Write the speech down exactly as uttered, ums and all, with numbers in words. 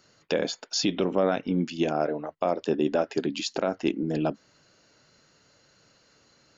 test si dovrà inviare una parte dei dati registrati nella